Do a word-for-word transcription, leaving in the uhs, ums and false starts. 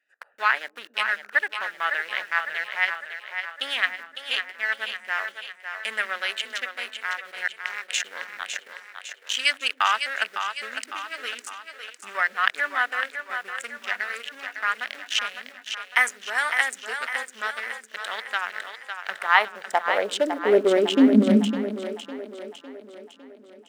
quiet the inner critical mother they have in their head, and take care of themselves in the relationship they have with their actual mother. She is the author of the soon to be released You Are Not Your Mother, Releasing Generational Trauma and Shame, as well as Difficult Mother's Adult Daughter, A Guide to Separation, Liberation, and Liberation.